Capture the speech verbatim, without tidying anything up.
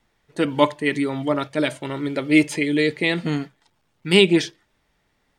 több baktérium van a telefonon, mint a vé cé ülőkén, hmm. mégis